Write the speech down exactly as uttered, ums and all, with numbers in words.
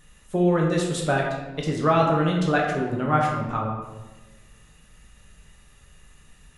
For in this respect it is rather an intellectual than a rational power.